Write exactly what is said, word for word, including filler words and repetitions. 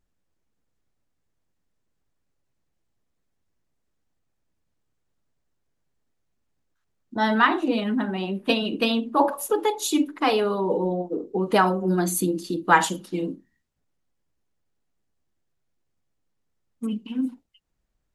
Não imagino também. Tem, tem pouca fruta típica aí, ou, ou, ou tem alguma assim que tu acha que. Uhum.